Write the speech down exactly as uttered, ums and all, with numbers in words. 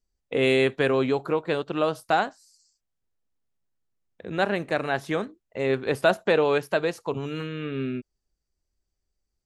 Eh, pero yo creo que de otro lado estás en una reencarnación. Eh, estás, pero esta vez con un